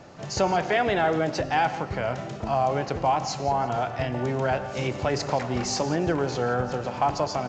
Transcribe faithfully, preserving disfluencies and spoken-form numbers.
So my family and I, we went to Africa. Uh, we went to Botswana, and we were at a place called the Salinda Reserve. There was a hot sauce on